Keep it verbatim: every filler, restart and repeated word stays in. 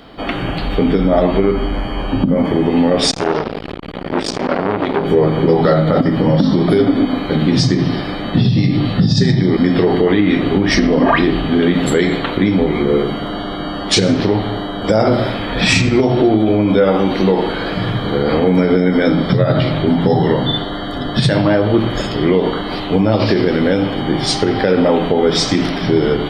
Fontaine Albert è un promosso cristiano, local pratic cunoscute, este și sediul mitropoliei Rușilor de verit vechi, primul centru, dar și locul unde a avut loc un eveniment tragic, un pogrom. Și a mai avut loc un alt eveniment despre care mi-au povestit